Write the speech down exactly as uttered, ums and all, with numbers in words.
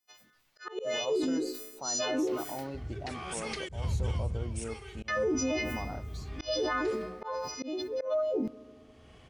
The Welsers financed not only the emperor but also other European monarchs.